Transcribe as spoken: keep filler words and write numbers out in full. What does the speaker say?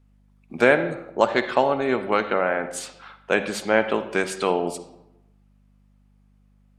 Then, like a colony of worker ants, they dismantled their stalls